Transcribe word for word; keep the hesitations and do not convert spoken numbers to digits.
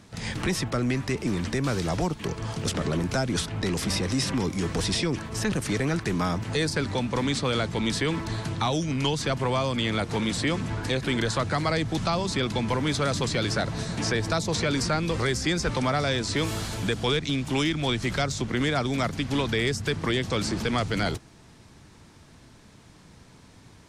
Principalmente en el tema del aborto, los parlamentarios del oficialismo y oposición se refieren al tema. Es el compromiso de la comisión, aún no se ha aprobado ni en la comisión, esto ingresó a Cámara de Diputados y el compromiso era socializar. Se está socializando, recién se tomará la decisión de poder incluir, modificar, suprimir algún artículo de este proyecto del sistema penal.